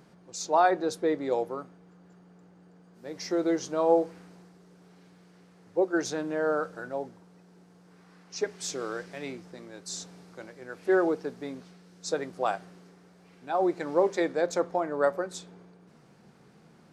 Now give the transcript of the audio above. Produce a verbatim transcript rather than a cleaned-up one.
We'll slide this baby over. Make sure there's no boogers in there or no chips or anything that's going to interfere with it being setting flat. Now we can rotate. That's our point of reference.